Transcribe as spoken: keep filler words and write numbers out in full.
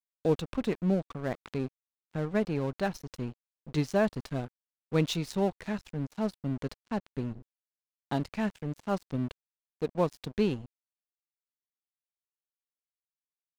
or to put it more correctly, her ready audacity, deserted her when she saw Catherine's husband that had been, and Catherine's husband that was to be.